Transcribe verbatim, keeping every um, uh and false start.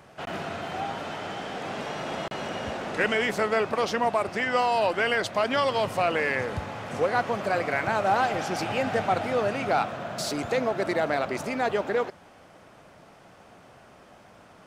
¿Qué me dices del próximo partido del Español, González? Juega contra el Granada en su siguiente partido de Liga. Si tengo que tirarme a la piscina, yo creo que...